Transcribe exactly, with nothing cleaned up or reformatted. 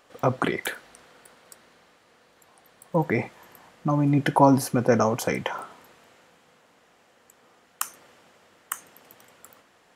upgrade. Okay, now we need to call this method outside.